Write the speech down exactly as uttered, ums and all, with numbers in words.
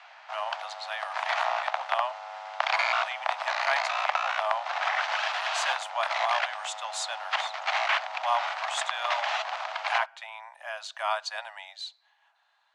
No, it doesn't say our faithful people, no. We're believing in Hittites people, no. It says what? While we were still sinners, while we were still acting as God's enemies,